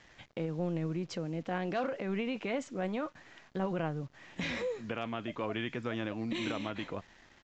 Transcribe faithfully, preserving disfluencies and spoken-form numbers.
egun euritxo honetan. Gaur euririk ez, baino lau gradu. Dramatikoa, euririk ez baina egun dramatikoa.